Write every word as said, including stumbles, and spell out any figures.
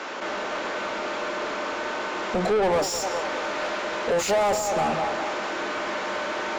Голос. Ужасно.